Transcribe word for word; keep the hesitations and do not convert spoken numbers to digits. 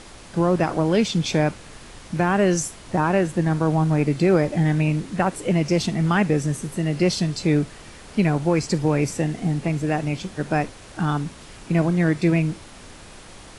grow that relationship, that is that is the number one way to do it. And I mean, that's in addition, in my business, it's in addition to, you know, voice to voice and, and things of that nature. But, um, you know, when you're doing